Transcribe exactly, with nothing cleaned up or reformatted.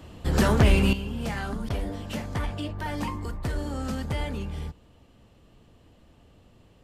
都没你耀眼，可爱一百零五度的你。